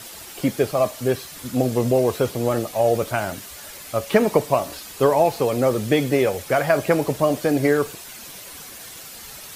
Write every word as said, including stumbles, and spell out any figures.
keep this up, this blower system running all the time. Uh, chemical pumps, they're also another big deal. Got to have chemical pumps in here